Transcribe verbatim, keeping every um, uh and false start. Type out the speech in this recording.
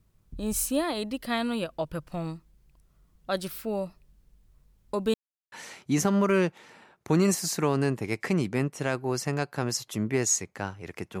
Insia a edikan no ye opepon. 어지푸. 오베. 이 선물을 본인 스스로는 되게 큰 이벤트라고 생각하면서 준비했을까? 이렇게 좀